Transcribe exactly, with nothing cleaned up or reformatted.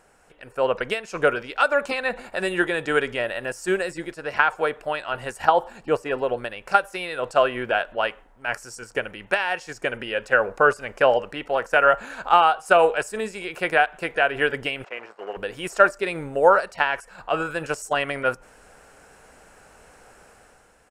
and fill it up again. She'll go to the other cannon, and then you're going to do it again. And as soon as you get to the halfway point on his health, you'll see a little mini cutscene. It'll tell you that, like, Maxis is going to be bad. She's going to be a terrible person and kill all the people, et cetera. Uh, so as soon as you get kicked out, kicked out of here, the game changes a little bit. He starts getting more attacks other than just slamming the